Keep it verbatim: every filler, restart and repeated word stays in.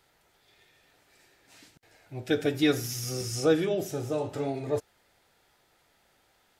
Вот это дед завелся, завтра он рас...